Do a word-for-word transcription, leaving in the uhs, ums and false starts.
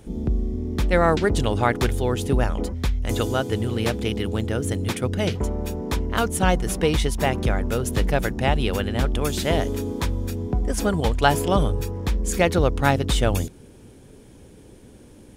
There are original hardwood floors throughout, and you'll love the newly updated windows and neutral paint. Outside, the spacious backyard boasts a covered patio and an outdoor shed. This one won't last long. Schedule a private showing.